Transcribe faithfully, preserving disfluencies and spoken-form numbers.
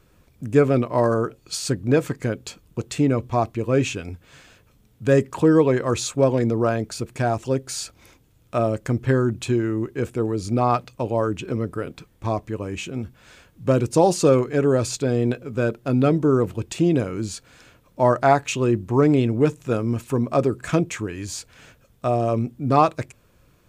given our significant Latino population, they clearly are swelling the ranks of Catholics uh, compared to if there was not a large immigrant population. But it's also interesting that a number of Latinos are actually bringing with them from other countries um, not a